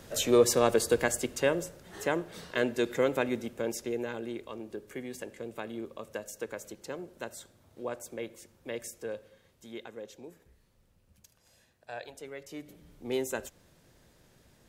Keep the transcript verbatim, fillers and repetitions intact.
You also have a stochastic terms, term, and the current value depends linearly on the previous and current value of that stochastic term. That's what makes, makes the, the average move. Uh, integrated means that